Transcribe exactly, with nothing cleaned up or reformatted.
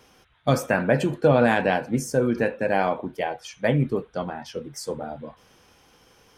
Aztán becsukta a ládát, visszaültette rá a kutyát, s benyitott a második szobába.